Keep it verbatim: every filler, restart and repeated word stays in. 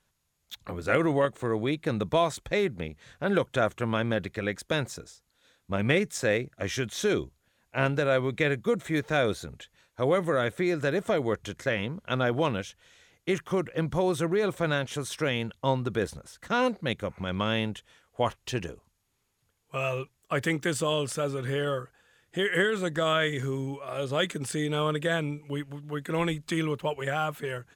I was out of work for a week and the boss paid me and looked after my medical expenses. My mates say I should sue and that I would get a good few thousand. However, I feel that if I were to claim, and I won it, it could impose a real financial strain on the business. Can't make up my mind what to do. Well, I think this all says it here. Here here's a guy who, as I can see now, and again, we we can only deal with what we have here.